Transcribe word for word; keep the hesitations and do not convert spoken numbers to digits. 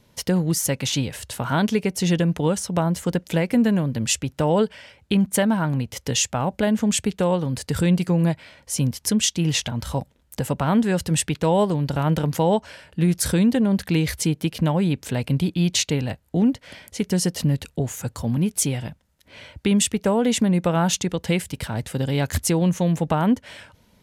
Der Aussage schief. Die Verhandlungen zwischen dem Berufsverband der Pflegenden und dem Spital im Zusammenhang mit den Sparplänen vom Spital und den Kündigungen sind zum Stillstand gekommen. Der Verband wirft dem Spital unter anderem vor, Leute zu kündigen und gleichzeitig neue Pflegende einzustellen. Und sie dürfen nicht offen kommunizieren. Beim Spital ist man überrascht über die Heftigkeit der Reaktion vom Verband